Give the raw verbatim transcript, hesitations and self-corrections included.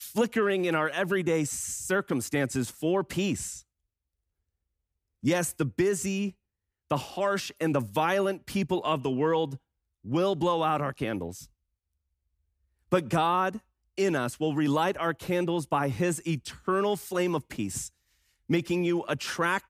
flickering in our everyday circumstances for peace. Yes, the busy, the harsh, and the violent people of the world will blow out our candles. But God in us will relight our candles by his eternal flame of peace, making you attract